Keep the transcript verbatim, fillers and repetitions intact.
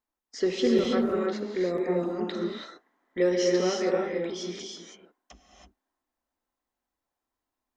Ce film raconte leur rencontre, leur histoire et leur complicité.